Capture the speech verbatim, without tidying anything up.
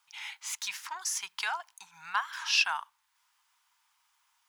Ce qu'ils font, c'est qu'ils marchent